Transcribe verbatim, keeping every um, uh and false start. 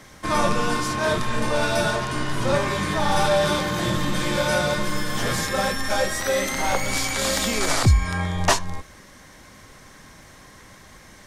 Colors everywhere, floating high up in the air, just like kites they have a string. Yeah.